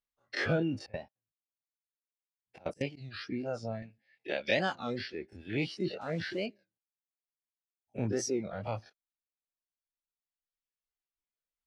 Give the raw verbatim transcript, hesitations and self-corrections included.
könnte tatsächlich ein Spieler sein, der, wenn er einschlägt, richtig einschlägt und deswegen einfach